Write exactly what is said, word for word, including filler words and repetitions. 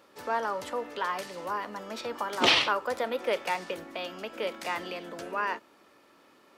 ว่าเราโชคร้ายหรือว่ามันไม่ใช่เพราะเราเราก็จะไม่เกิดการเปลี่ยนแปลงไม่เกิดการเรียนรู้ว่า